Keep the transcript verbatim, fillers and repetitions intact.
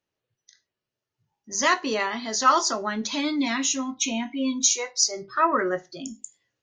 Zappia has also won ten national championships in powerlifting.